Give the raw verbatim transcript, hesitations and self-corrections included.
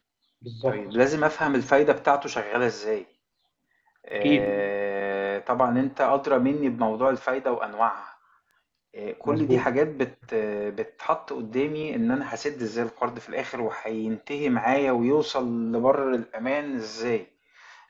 طيب بالظبط. لازم افهم الفايدة بتاعته شغالة ازاي. اكيد. آه، طبعا انت ادرى مني بموضوع الفايدة وانواعها. آه، كل دي مظبوط. حاجات بت بتحط قدامي ان انا هسد ازاي القرض في الاخر وهينتهي معايا ويوصل لبر الامان ازاي.